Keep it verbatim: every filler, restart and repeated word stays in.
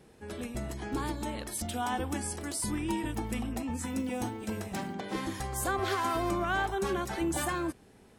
My lips try to whisper sweeter things in your ear. Somehow or other nothing sounds